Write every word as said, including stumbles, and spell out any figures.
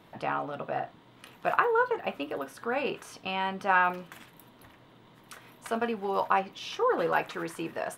down a little bit. But I love it. I think it looks great. And um, somebody will, I surely like to receive this.